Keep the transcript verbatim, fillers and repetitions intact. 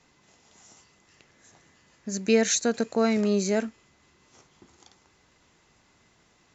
сбер что такое мизер